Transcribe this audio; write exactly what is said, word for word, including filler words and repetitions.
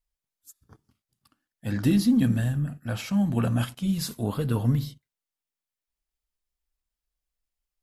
Elle désigne même la chambre où la marquise aurait dormi.